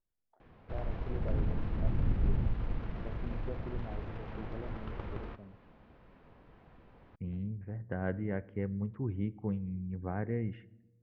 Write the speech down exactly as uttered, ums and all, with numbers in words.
Cara, que legal, eu gosto bastante. Bastante da culinária de vocês, ela é muito interessante. Sim, verdade. Aqui é muito rico em várias